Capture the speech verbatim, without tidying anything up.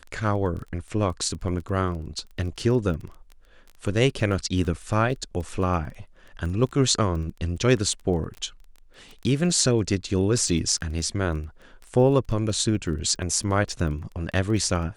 cower in flocks upon the ground, and kill them, for they cannot either fight or fly, and lookers on enjoy the sport. Even so did Ulysses and his men fall upon the suitors and smite them on every side.